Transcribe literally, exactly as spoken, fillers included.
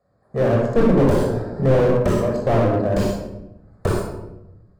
Yeah, it's typical nail expiry time.